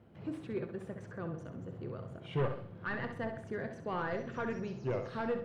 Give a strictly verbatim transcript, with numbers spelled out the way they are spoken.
history of the sex chromosomes, if you will. So sure. I'm X X, you're X Y. How did we? Yes. How did